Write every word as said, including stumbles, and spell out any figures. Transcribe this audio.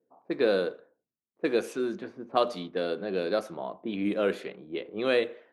这个这个是就是超级的那个叫什么地狱二选一耶，因为